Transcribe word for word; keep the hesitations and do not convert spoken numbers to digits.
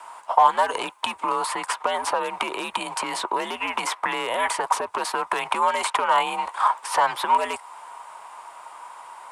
Honor eighty Pro six point seven eight inches O L E D display and success ratio twenty-one is to nine. Samsung Galaxy